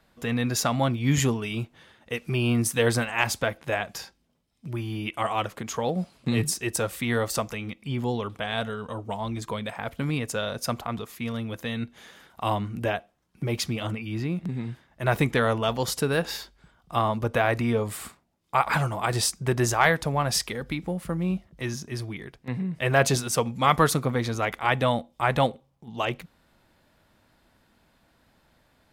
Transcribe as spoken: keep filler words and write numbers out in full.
into someone, usually it means there's an aspect that we are out of control. Mm. It's it's a fear of something evil or bad or, or wrong is going to happen to me. It's a it's sometimes a feeling within um, that makes me uneasy. Mm-hmm. And I think there are levels to this. Um, but the idea of, I, I don't know, I just, the desire to want to scare people for me is is weird. Mm-hmm. And that's just, so my personal conviction is like, I don't I don't like